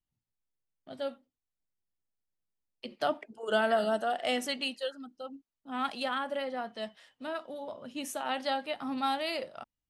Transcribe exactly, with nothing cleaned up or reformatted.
मतलब इतना बुरा लगा था ऐसे टीचर्स, मतलब हाँ याद रह जाता है। मैं वो हिसार जाके हमारे